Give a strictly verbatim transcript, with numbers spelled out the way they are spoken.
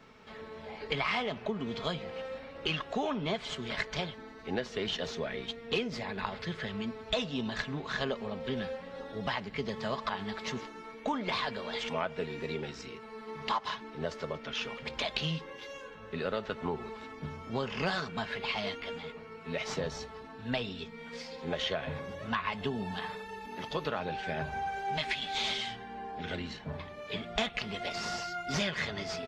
العالم كله يتغير، الكون نفسه يختلف، الناس تعيش أسوأ عيش. انزع العاطفة من أي مخلوق خلقه ربنا، وبعد كده توقع إنك تشوف كل حاجة وحشة. معدل الجريمة يزيد طبعا، الناس تبطل شغل بالتأكيد، الإرادة تموت، والرغبة في الحياة كمان، الإحساس ميت، المشاعر معدومة، القدرة على الفعل مفيش، الغريزة الأكل بس زي الخنازير.